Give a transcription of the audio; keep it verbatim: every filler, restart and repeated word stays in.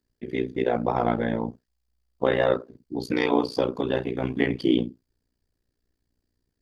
फिर फिर आप बाहर आ गए हो। और यार उसने वो सर को जाके कंप्लेंट की।